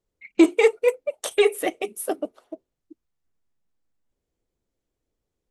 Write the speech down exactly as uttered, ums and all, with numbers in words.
¿Qué es eso?